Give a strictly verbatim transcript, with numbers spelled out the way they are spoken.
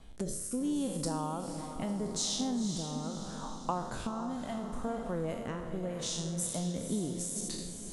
The sleeve dog and the chin dog are common and appropriate appellations in the East.